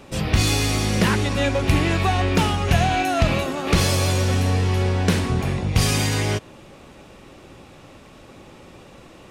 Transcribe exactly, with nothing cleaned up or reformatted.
I can never give up on love.